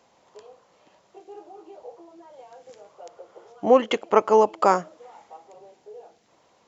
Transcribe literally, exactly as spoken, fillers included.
мультик про колобка